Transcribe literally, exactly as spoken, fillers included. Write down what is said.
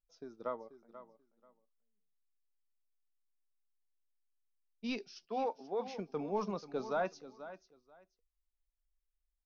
здравоохранения. И что, в общем-то, можно сказать